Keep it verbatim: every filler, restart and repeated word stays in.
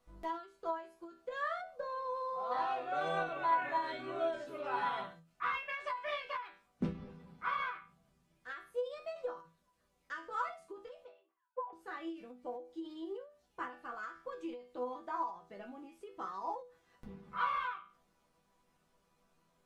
Não estou escutando. Alô, Mamãe Úrsula. Ai, meus ouvidos. Ah! Assim é melhor. Agora escutem bem. Vou sair um pouquinho para falar com o diretor da Ópera Municipal. Ah!